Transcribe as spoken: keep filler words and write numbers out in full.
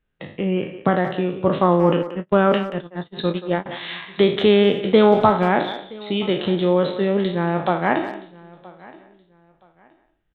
eh, para que por favor me pueda brindar una asesoría de qué debo pagar, ¿sí? De que yo estoy obligada a pagar.